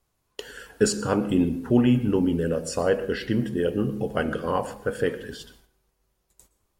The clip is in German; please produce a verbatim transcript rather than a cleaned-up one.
Es kann in polynomieller Zeit bestimmt werden, ob ein Graph perfekt ist.